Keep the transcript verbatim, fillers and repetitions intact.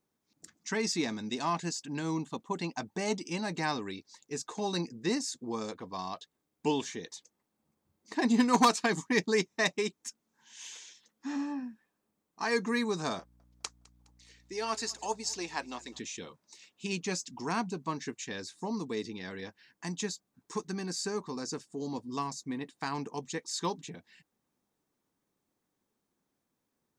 Tracey Emin, the artist known for putting a bed in a gallery, is calling this work of art bullshit. And you know what I really hate? I agree with her. The artist obviously had nothing to show. He just grabbed a bunch of chairs from the waiting area and just put them in a circle as a form of last-minute found object sculpture.